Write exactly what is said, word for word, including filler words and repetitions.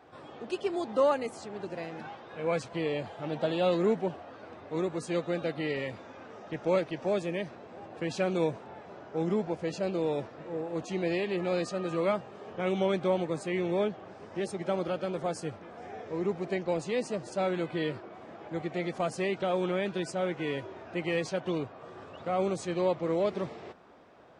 O que, que mudou nesse time do Grêmio? Eu acho que a mentalidade do grupo, o grupo se deu conta que, que, pode, que pode, né? Fechando o grupo, fechando o, o time deles, não deixando jogar. Em algum momento vamos conseguir um gol e isso que estamos tratando de fazer. O grupo tem consciência, sabe o que, o que tem que fazer e cada um entra e sabe que tem que deixar tudo. Cada um se doa por o outro.